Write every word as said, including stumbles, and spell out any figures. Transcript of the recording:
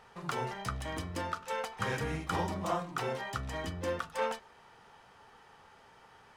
Qué rico mambo.